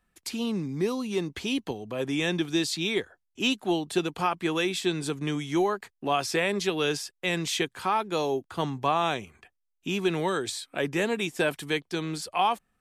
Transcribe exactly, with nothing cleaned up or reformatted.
fifteen million people by the end of this year, equal to the populations of New York, Los Angeles, and Chicago combined. Even worse, identity theft victims often